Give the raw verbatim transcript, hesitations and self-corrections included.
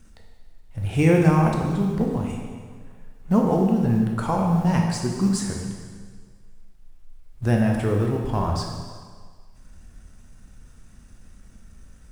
And here thou art a little boy, no older than Karl Max the gooseherd. Then, after a little pause,